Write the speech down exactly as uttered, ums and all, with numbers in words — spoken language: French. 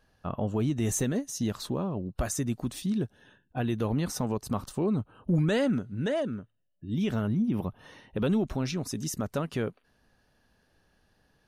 envoyer des S M S hier soir ou passer des coups de fil, aller dormir sans votre smartphone ou même, même lire un livre. Eh ben nous au Point J, on s'est dit ce matin que